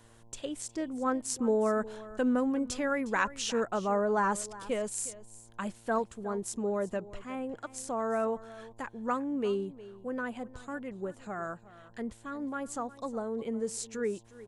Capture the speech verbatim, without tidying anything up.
tasted once more the momentary rapture of our last kiss. I felt once more the pang of sorrow that wrung me when I had parted with her and found myself alone in the street,